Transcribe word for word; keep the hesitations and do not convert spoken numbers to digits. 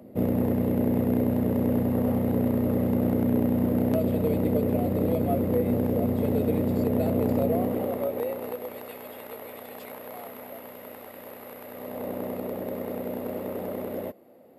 centoventiquattro Malpensa, centotredici settanta Saronno, va bene, dopo mettiamo centoquindici cinquanta.